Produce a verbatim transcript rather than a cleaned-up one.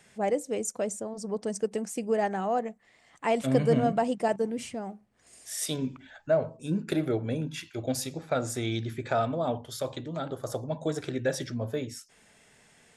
várias vezes quais são os botões que eu tenho que segurar na hora. Aí ele fica dando uma Uhum. barrigada no chão. Sim, não, incrivelmente eu consigo fazer ele ficar lá no alto, só que do nada eu faço alguma coisa que ele desce de uma vez.